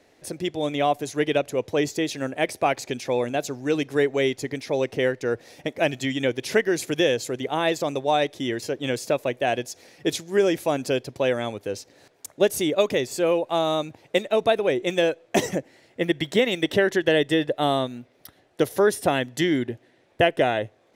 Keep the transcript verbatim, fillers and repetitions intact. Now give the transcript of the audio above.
Some people in the office rig it up to a PlayStation or an Xbox controller, and that's a really great way to control a character and kind of do, you know, the triggers for this or the eyes on the Y key or, you know, stuff like that. It's, it's really fun to, to play around with this. Let's see. Okay, so, um, and oh, by the way, in the, in the beginning, the character that I did um, the first time, dude, that guy,